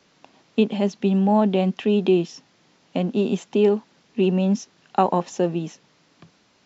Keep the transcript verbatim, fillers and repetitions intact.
it has been more than three days and it is still remains out of service